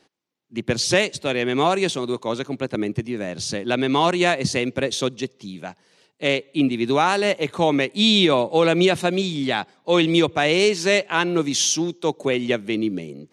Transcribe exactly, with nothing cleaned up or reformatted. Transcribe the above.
Di per sé storia e memoria sono due cose completamente diverse. La memoria è sempre soggettiva, è individuale, è come io o la mia famiglia o il mio paese hanno vissuto quegli avvenimenti.